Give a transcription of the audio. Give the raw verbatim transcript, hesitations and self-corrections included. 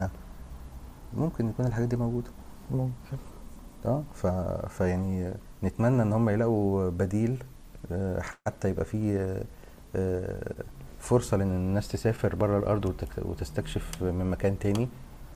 ممكن يكون الحاجات دي موجوده ممكن اه ف... فيعني نتمنى ان هم يلاقوا بديل حتى يبقى فيه فرصه لان الناس تسافر بره الارض وتستكشف من مكان تاني